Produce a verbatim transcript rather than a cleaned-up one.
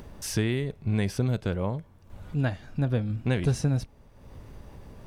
Jsi, nejsem hetero? Ne, nevím. Nevíš? To si nes...